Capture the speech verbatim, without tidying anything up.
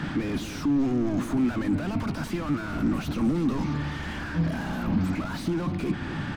Eh, su fundamental aportación a nuestro mundo eh, ha sido que